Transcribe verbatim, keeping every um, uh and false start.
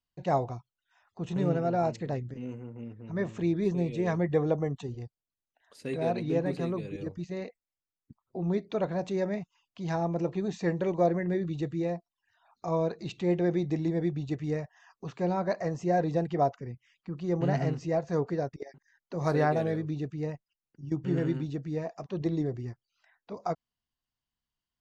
क्या होगा? कुछ नहीं हम्म होने वाला आज के टाइम पे। हम्म हम्म हम्म हम्म हमें हम्म, फ्रीबीज नहीं चाहिए, हमें डेवलपमेंट चाहिए। सही तो कह यार रहे हो, ये है ना बिल्कुल कि हम सही लोग कह रहे हो। बीजेपी से उम्मीद तो रखना चाहिए हमें कि हाँ मतलब, क्योंकि सेंट्रल गवर्नमेंट में भी बीजेपी है और स्टेट में भी, दिल्ली में भी बीजेपी है। उसके अलावा अगर एनसीआर रीजन की बात करें, क्योंकि यमुना हम्म हम्म, एनसीआर से होके जाती है, तो सही कह हरियाणा रहे में भी हो। बीजेपी है, यूपी हम्म में भी हम्म, बीजेपी है, अब तो दिल्ली में भी है। तो